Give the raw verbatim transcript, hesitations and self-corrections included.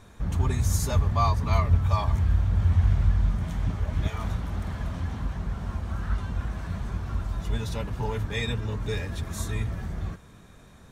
twenty-seven miles an hour in the car right now. It's really starting to pull away from Ada a little bit, as you can see.